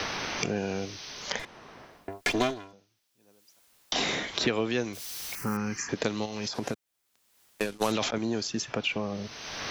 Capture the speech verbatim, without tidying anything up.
Euh, au final, il y en a même ça qui reviennent. Euh, c'est tellement, ils sont tellement loin de leur famille aussi, c'est pas toujours. Euh,